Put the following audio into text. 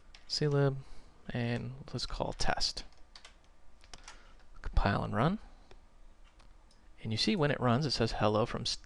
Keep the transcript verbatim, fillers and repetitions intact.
clib, and let's call test. Compile and run. And you see when it runs, it says hello from